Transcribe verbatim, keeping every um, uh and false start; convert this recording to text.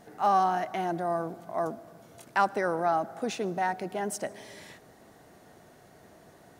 uh, and are, are out there uh, pushing back against it.